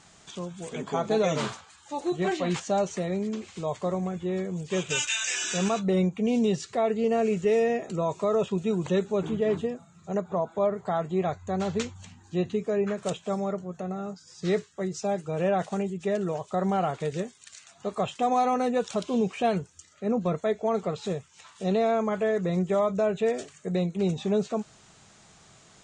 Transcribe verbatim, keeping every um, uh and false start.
તો ખાતે જે પૈસા સેવિંગ લોકરોમાં જે મૂકે છે એમાં બેંકની નિષ્કાળજીના લીધે લોકરો સુધી ઉધઈ પહોંચી જાય છે અને પ્રોપર કાળજી રાખતા નથી, જેથી કરીને કસ્ટમરો પોતાના સેફ પૈસા ઘરે રાખવાની જગ્યાએ લોકરમાં રાખે છે. તો કસ્ટમરોને જે થતું નુકસાન એનું ભરપાઈ કોણ કરશે? એના માટે બેંક જવાબદાર છે કે બેંકની ઇન્સ્યોરન્સ કંપની?